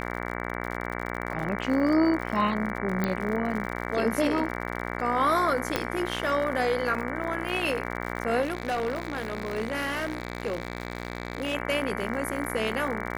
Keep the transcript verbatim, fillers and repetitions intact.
Có chứ, fan cuồng nhiệt luôn. Chị Ủa, có xem chị không? có chị thích show đấy lắm luôn ý. Trời ơi, lúc đầu lúc mà nó mới ra kiểu nghe tên thì thấy hơi sến sến đâu,